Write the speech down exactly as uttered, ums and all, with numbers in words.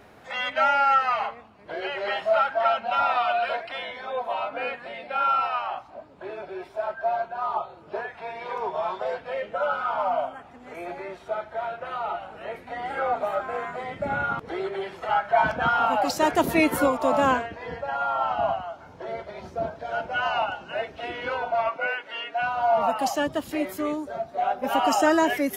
בבקשה תפיצו, תודה. בבקשה תפיצו, בבקשה להפיץ.